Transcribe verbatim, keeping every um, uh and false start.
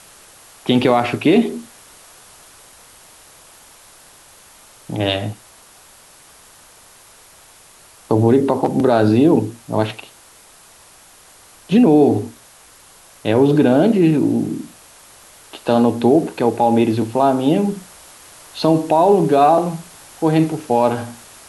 Quem que eu acho o quê? É, favorito para a Copa do Brasil, eu acho que, de novo, é os grandes, o, que estão no topo, que é o Palmeiras e o Flamengo. São Paulo, Galo, correndo por fora.